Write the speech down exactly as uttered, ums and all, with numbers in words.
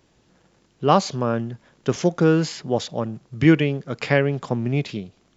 Last month the focus was on building a caring community.